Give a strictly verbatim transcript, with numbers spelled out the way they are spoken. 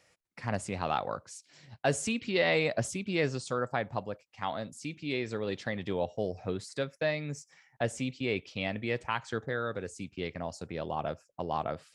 kind of see how that works. A C P A, a C P A is a certified public accountant. C P As are really trained to do a whole host of things. A C P A can be a tax preparer, but a C P A can also be a lot of a lot of